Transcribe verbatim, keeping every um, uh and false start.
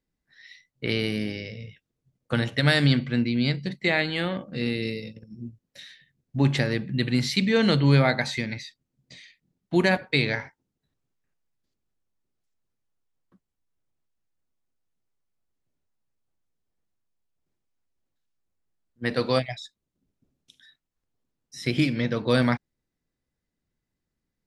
Eh, con el tema de mi emprendimiento este año, eh, bucha, de, de principio no tuve vacaciones, pura pega. Me tocó demasiado. Sí, me tocó demasiado.